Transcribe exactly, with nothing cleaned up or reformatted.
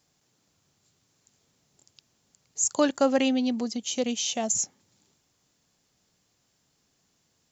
сколько времени будет через час